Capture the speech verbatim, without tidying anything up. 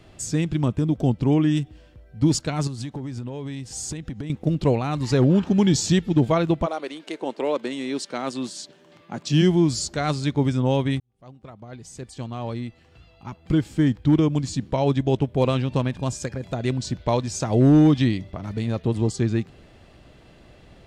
sempre mantendo o controle dos casos de covid dezenove, sempre bem controlados. É o único município do Vale do Paramirim que controla bem aí os casos ativos, casos de covid dezenove. Faz um trabalho excepcional aí a Prefeitura Municipal de Botuporã, juntamente com a Secretaria Municipal de Saúde. Parabéns a todos vocês aí